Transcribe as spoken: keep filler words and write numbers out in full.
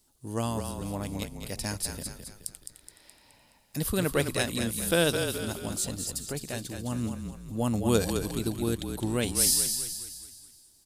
rather than what I can get, get out of him. And if we're going to break it down even further than that one sentence, to break it down to one, one word would be the word grace.